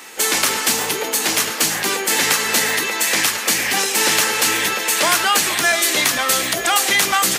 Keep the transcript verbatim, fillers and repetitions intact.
For those who play in ignorance, talking about